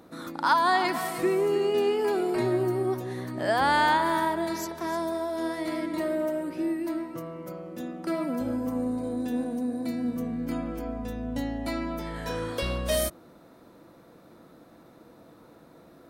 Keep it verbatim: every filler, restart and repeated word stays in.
I feel that is how I know you go on.